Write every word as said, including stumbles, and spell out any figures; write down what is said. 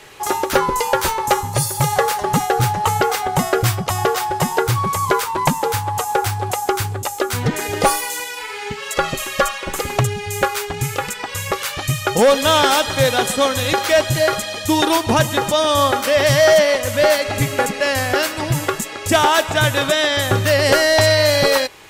हो ना तेरा सुन के ते दूरों भज पांदे वेख के तैनू चा चढ़वे दे।